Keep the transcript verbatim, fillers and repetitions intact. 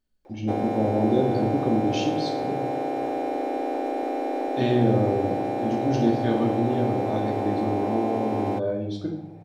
Je les coupe en rondelles, un peu comme des chips, quoi. Et, euh, et du coup, je les fais revenir avec des oignons, de l'ail, ce que